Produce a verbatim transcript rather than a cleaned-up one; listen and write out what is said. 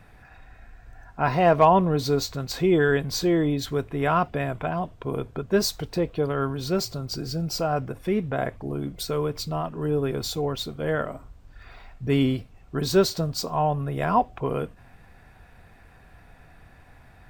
I have on resistance here in series with the op-amp output, but this particular resistance is inside the feedback loop, so it's not really a source of error. The resistance on the output